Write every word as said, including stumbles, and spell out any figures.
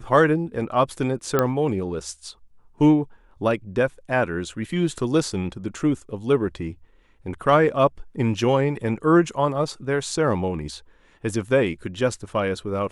hardened and obstinate ceremonialists, who, like deaf adders, refuse to listen to the truth of liberty, and cry up, enjoin, and urge on us their ceremonies, as if they could justify us without